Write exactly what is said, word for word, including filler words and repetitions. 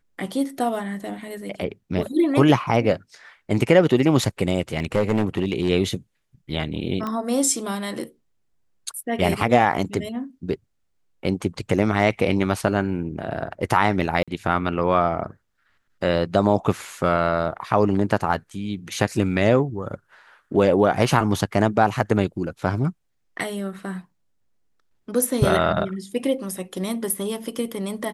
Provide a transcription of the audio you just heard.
اكيد طبعا هتعمل حاجه زي كده. يعني ما- وغير ان انت، كل حاجه. انت كده بتقولي لي مسكنات، يعني كده كده بتقولي لي ايه يا يوسف؟ يعني ايه؟ ما هو ماشي، ما انا لسه يعني جايه لك حاجه في انت الكلام. ب... انت بتتكلمي معايا كاني مثلا آه، اتعامل عادي، فاهمه اللي هو آه، ده موقف، آه، حاول ان انت تعديه بشكل ما و... و... وعيش على المسكنات بقى لحد ما يجولك، فاهمه؟ ايوه فاهم. بص، ف هي لا، هي مش فكره مسكنات، بس هي فكره ان انت